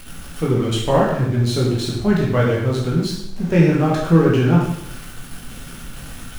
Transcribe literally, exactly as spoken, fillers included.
for the most part, have been so disappointed by their husbands that they have not courage enough